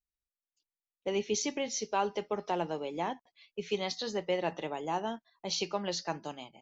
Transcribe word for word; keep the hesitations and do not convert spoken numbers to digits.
L'edifici principal té portal adovellat i finestres de pedra treballada, així com les cantoneres.